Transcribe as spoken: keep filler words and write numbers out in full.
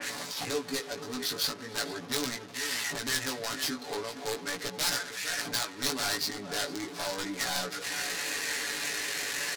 he'll get a glimpse of something that we're doing, and then he'll want to, quote unquote, make it better, not realizing that we already have